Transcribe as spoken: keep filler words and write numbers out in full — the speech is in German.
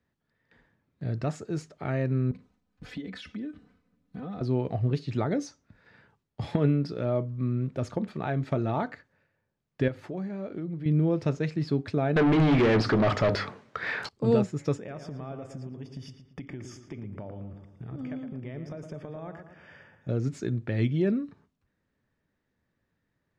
Äh, das ist ein vier X-Spiel, ja, also auch ein richtig langes. Und ähm, das kommt von einem Verlag, der vorher irgendwie nur tatsächlich so kleine Minigames gemacht hat. Und oh. das ist das erste Mal, dass sie so ein richtig dickes Ding bauen. Ja, mhm. Captain Games heißt der Verlag. Äh, sitzt in Belgien.